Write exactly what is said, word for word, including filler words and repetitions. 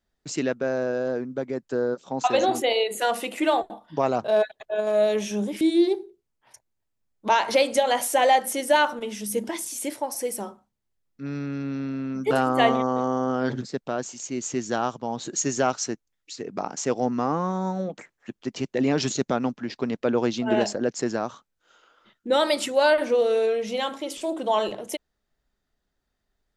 C'est la ba- une baguette euh, Ah ben française, non, non? c'est c'est un féculent. Voilà. Euh, euh, je réfléchis. Bah, j'allais dire la salade César, mais je sais pas si c'est français ça. Hmm, Peut-être italien. ben, je ne sais pas si c'est César. Bon, C- César, c'est c'est bah, c'est romain, c'est peut-être italien, je ne sais pas non plus. Je connais pas l'origine de la Ouais. salade César. Non, mais tu vois, je- j'ai l'impression que dans, le- tu sais,